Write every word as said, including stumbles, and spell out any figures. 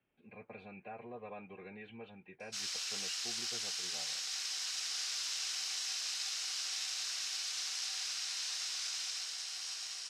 representar-la davant d'organismes, entitats i persones públiques o privades.